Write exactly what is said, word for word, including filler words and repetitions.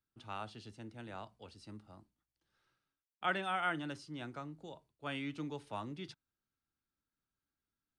查事实千天聊，我是秦鹏。二零二二年的新年刚过，关于中国房地产